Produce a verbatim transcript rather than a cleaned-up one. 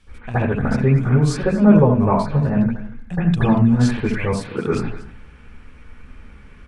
Advertising, I will set my long lost on end and don my switch slippers.